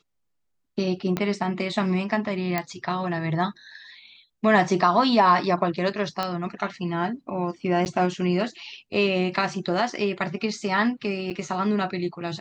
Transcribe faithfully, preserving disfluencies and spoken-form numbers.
Qué, qué interesante eso. A mí me encantaría ir a Chicago, la verdad. Bueno, a Chicago y a, y a cualquier otro estado, ¿no? Porque al final, o ciudad de Estados Unidos, eh, casi todas eh, parece que sean que, que salgan de una película. O